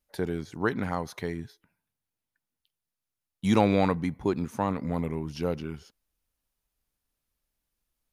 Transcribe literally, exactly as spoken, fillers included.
to this Rittenhouse case, you don't want to be put in front of one of those judges